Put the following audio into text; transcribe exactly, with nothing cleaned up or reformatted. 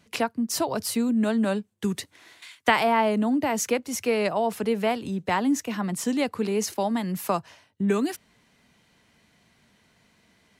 klokken toogtyve nul nul dut. Der er nogen, der er skeptiske over for det valg. I Berlingske har man tidligere kunne læse formanden for lunge